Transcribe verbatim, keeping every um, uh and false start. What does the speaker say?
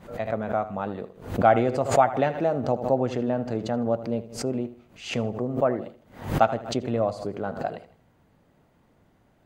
एकामेकाक मारल्यो. गाडयेचो फाटल्यांतल्यान धक्को बशिल्ल्यान थंयच्यान वतलें चली शेंवटून पडलें. ताका चिखले हॉस्पिटलांत घालें.